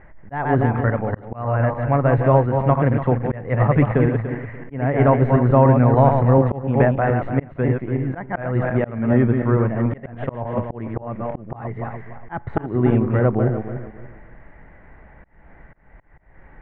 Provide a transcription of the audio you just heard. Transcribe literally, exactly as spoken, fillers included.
That was incredible as well, and it's one of those goals that's not going to be talked about ever because, you know, it obviously resulted in a loss, and we're all talking about Bailey Smith, but if Zach Bailey's to be able to manoeuvre through and, and get that shot off for forty-five at full pace, absolutely incredible.